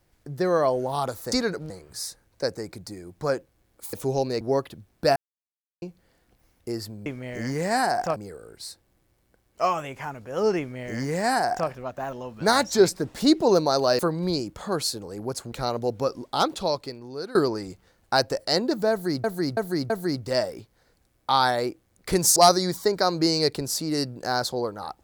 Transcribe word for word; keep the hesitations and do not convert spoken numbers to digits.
There are a lot of things, things that they could do, but for whole make worked best is mirror. Yeah, Talk mirrors. Oh, the accountability mirror. Yeah. Talked about that a little bit. Not just the people in my life. For me personally, what's accountable, but I'm talking literally at the end of every every every every day, I can whether you think I'm being a conceited asshole or not.